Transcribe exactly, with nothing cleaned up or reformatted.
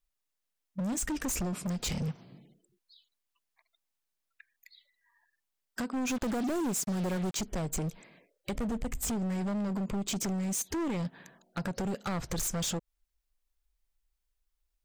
Несколько слов в начале. Как вы уже догадались, мой дорогой читатель, это детективная и во многом поучительная история, о которой автор с вашего